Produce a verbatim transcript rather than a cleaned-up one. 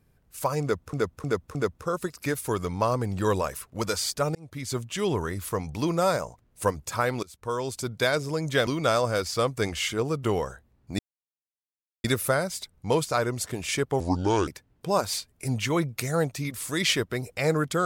Find the, the, the, the perfect gift for the mom in your life with a stunning piece of jewelry from Blue Nile. From timeless pearls to dazzling gems, Blue Nile has something she'll adore. Need it fast? Most items can ship overnight. Plus, enjoy guaranteed free shipping and return.